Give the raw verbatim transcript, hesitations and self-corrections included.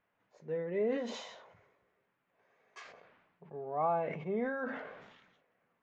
So there it is. Right here.